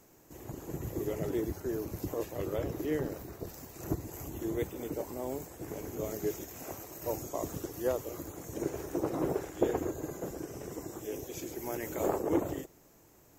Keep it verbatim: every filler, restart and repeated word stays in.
We're going to leave the career profile right here. You're wetting it up now, and we're going to get it compact together. Yeah. Yeah, this is the money called cookie.